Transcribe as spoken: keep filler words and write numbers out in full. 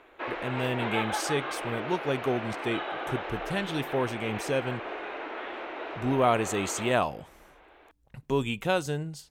And then in Game six, when it looked like Golden State could potentially force a Game seven, blew out his A C L. Boogie Cousins